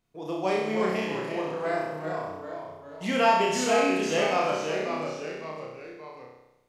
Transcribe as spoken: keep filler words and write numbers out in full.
Well, the way we were headed toward the wrath of God. You and I have been saved today by the